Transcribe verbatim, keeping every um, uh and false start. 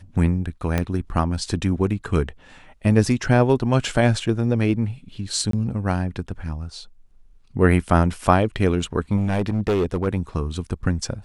Wind gladly promised to do what he could, and as he travelled much faster than the maiden, he soon arrived at the palace, where he found five tailors working night and day at the wedding clothes of the princess.